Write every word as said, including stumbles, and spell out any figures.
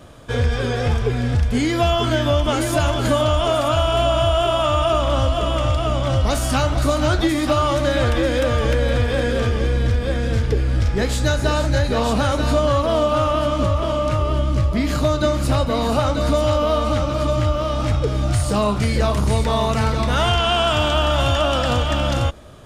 دیوانه و مستم کن مستم کن و دیوانه یک نظر نگاهم کن بی خود و تباهم کن ساقی یا خمارم